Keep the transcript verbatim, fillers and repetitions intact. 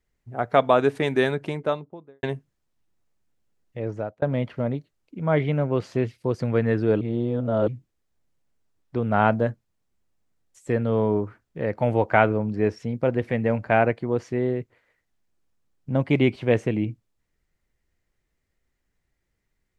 Acabar defendendo quem tá no poder, né? Exatamente, mano. E imagina você se fosse um venezuelano do nada sendo é, convocado, vamos dizer assim, para defender um cara que você não queria que estivesse ali.